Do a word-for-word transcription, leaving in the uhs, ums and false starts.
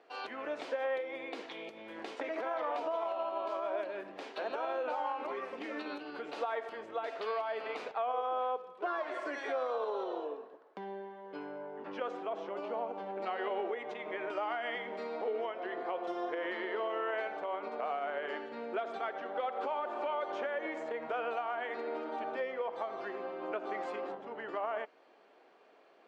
You to stay, take her on board, and along with you, cause life is like riding a bicycle. You just lost your job, and now you're waiting in line, wondering how to pay your rent on time. Last night you got caught for chasing the line. Today you're hungry, nothing seems to be right.